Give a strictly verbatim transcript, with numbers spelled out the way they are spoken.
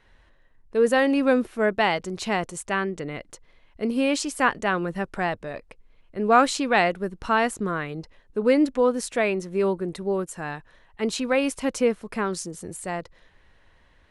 There was only room for a bed and chair to stand in it, and here she sat down with her prayer book, and while she read with a pious mind, the wind bore the strains of the organ towards her, and she raised her tearful countenance and said,